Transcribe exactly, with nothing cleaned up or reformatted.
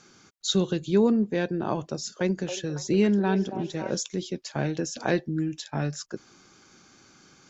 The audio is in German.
Zur Region werden auch das Fränkische Seenland und der östliche Teil des Altmühltals gezählt.